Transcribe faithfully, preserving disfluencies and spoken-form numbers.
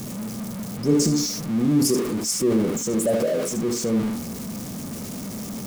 British music experience. So it's like an exhibition